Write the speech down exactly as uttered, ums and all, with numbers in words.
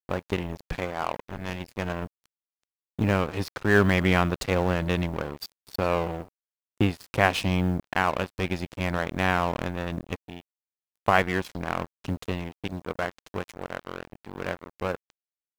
like getting his payout, and then he's gonna, you know, his career may be on the tail end anyways. So he's cashing out as big as he can right now, and then if he five years from now continues, he can go back to Twitch or whatever and do whatever. But